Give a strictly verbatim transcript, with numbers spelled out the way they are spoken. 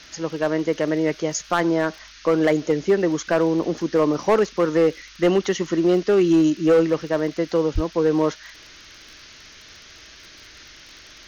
lógicamente, que han venido aquí a España con la intención de buscar un, un futuro mejor después de, de mucho sufrimiento y, y hoy, lógicamente, todos no podemos